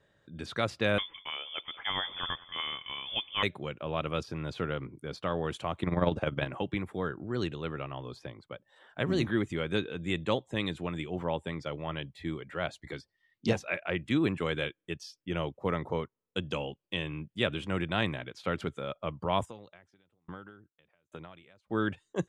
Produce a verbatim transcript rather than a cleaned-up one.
discussed as, like what a lot of us in the sort of the Star Wars talking world have been hoping for. It really delivered on all those things. But I really agree with you. The, the adult thing is one of the overall things I wanted to address because, yes, I, I do enjoy that it's, you know, quote unquote adult. And yeah, there's no denying that. It starts with a, a brothel, accidental murder. It has the naughty S word.